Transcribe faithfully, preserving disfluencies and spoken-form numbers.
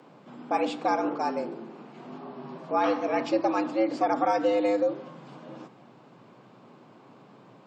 పరిష్కారం కాలేదు. వారికి రక్షిత మంచినీటి సరఫరా చేయలేదు.